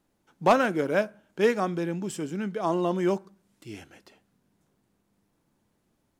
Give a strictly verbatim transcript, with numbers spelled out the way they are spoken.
Bana göre peygamberin bu sözünün bir anlamı yok diyemedi.